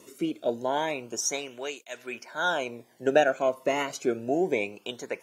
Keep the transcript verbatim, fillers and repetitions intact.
feet align the same way every time, no matter how fast you're moving into the